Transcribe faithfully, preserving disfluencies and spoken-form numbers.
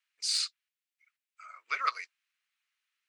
uh, literally